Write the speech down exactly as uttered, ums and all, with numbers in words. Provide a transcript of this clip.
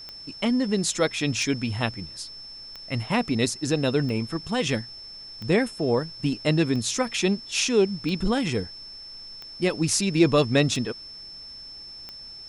The end of instruction should be happiness, and happiness is another name for pleasure. Therefore, the end of instruction should be pleasure. Yet we see the above-mentioned